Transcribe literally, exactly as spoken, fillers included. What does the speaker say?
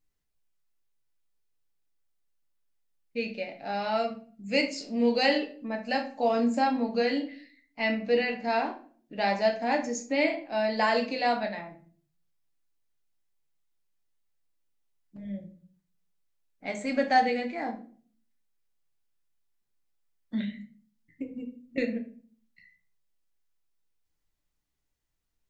ठीक है। विच मुगल मतलब कौन सा मुगल एम्परर था, राजा था, जिसने अ, लाल किला बनाया? हम्म। ऐसे ही बता देगा क्या?